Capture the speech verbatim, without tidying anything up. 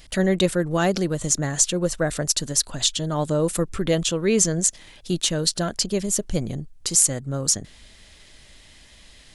Turner differed widely with his master with reference to this question, although for prudential reasons he chose not to give his opinion to said Mosen.